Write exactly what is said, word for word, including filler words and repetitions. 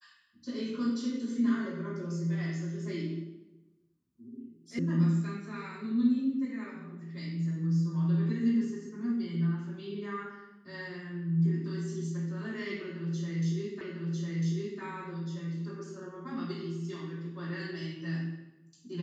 Cioè, il concetto finale però te lo sei persa, cioè sai, è Sì, abbastanza, non, non integra la conoscenza in questo modo, perché ad esempio se secondo me vieni da una famiglia ehm, che- dove si rispettano le regole, dove c'è civiltà, dove c'è civiltà, dove c'è tutta questa roba qua, va benissimo, perché poi realmente